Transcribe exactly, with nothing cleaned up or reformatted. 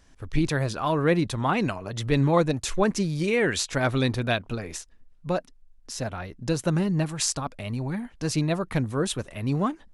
for Peter has already, to my knowledge, been more than twenty years travelling to that place. But, said I, does the man never stop anywhere? Does he never converse with anyone?